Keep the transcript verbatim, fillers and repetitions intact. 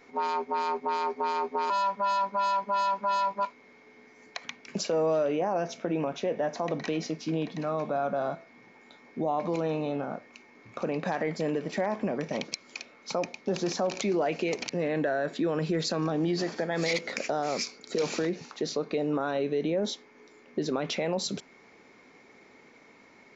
So uh, yeah, that's pretty much it. That's all the basics you need to know about uh, wobbling and uh, putting patterns into the track and everything. So if this helped you, like it, and uh, if you want to hear some of my music that I make, uh, feel free. Just look in my videos, visit my channel, subscribe.